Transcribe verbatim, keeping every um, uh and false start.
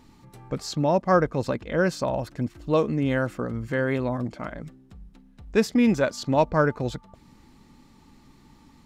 But small particles like aerosols can float in the air for a very long time. This means that small particles